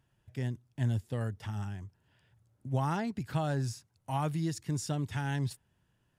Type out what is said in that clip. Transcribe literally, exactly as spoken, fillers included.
second and a third time. Why? Because obvious can sometimes